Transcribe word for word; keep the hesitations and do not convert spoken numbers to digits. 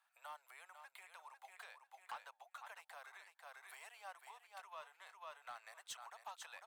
நான் வேணும்னு கேட்ட ஒரு புக்கு அந்த புக்கு கடைக்காரரு வேற யாருக்கோ யாருவாருன்னு நான் நினைச்சு கூட பார்க்கல.